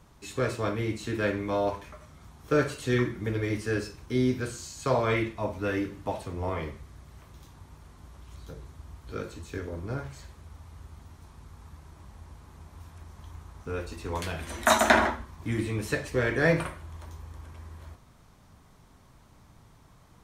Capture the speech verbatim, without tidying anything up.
Square, so I need to then mark thirty-two millimeters either side of the bottom line. So thirty-two on that, thirty-two on that. Using the set square again.